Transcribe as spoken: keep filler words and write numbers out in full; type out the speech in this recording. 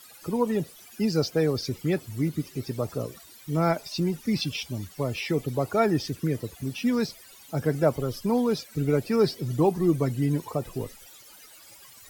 крови и заставил Сехмет выпить эти бокалы. На семитысячном по счету бокале Сехмет отключилась, а когда проснулась, превратилась в добрую богиню Хатхор.